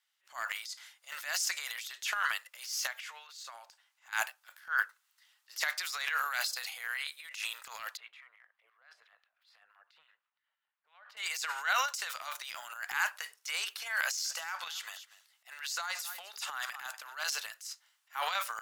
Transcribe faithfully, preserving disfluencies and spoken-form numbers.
parties, investigators determined a sexual assault had occurred. Detectives later arrested Harry Eugene Galarte Junior, a resident of San Martin. Galarte is a relative of the owner at the daycare establishment and resides full-time at the residence. However,